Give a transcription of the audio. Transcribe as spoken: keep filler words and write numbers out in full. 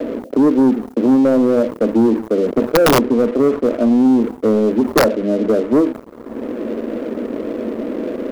требует внимания содействия. Как правило, эти вопросы, они э, висят иногда здесь.